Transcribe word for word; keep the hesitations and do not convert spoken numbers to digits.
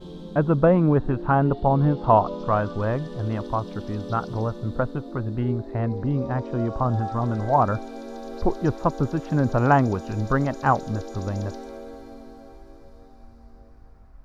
As a being with his hand upon his heart, cries Wegg, and the apostrophe is not the less impressive for the being's hand being actually upon his rum and water. Put your supposition into language and bring it out, Mister Venus.